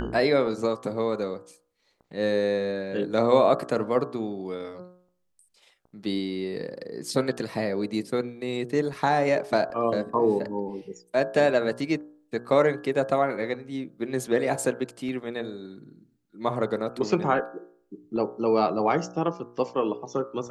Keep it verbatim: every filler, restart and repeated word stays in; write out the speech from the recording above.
ايوه بالظبط هو دوت. آه، اللي هو اكتر برضو آه، بسنة الحياة، ودي سنة الحياة. ف... ف... اه هو ف... هو بس. فانت لما تيجي تقارن كده، طبعا الاغاني دي بالنسبة لي احسن بكتير من المهرجانات بص ومن انت ال... عاي... لو لو لو عايز تعرف الطفره اللي حصلت مثلا